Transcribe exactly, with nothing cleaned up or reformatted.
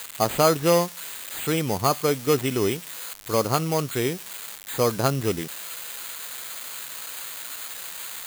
আচাৰ্য শ্ৰী মহাপ্ৰজ্ঞজীলৈ প্ৰধানমন্ত্ৰীৰ শ্ৰদ্ধাঞ্জলি।